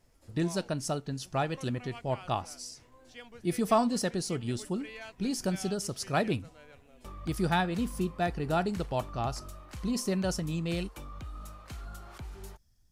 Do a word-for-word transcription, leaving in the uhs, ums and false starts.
Dilza Consultants Private Limited podcasts. If you found this episode useful, please consider subscribing. If you have any feedback regarding the podcast, please send us an email